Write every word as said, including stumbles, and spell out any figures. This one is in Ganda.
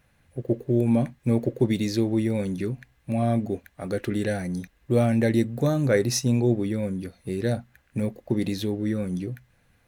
okukuuma n'okukubiriza obuyonjo mu ago agatuliraanye. Rwanda ly'eggwanga erisinga obuyonjo era n'okukubiriza obuyonjo